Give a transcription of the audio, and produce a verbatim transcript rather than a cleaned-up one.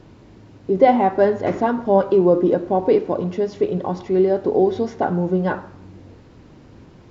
if that happens at some point it will be appropriate for interest rate in Australia to also start moving up